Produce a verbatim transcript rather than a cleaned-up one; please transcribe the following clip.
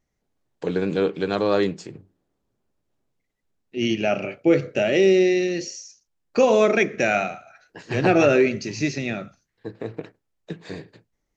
Pues Leon- Leonardo da Vinci. Y la respuesta es correcta. Leonardo da Vinci, sí, señor.